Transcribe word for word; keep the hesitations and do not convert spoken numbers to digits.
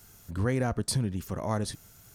Great opportunity for the artists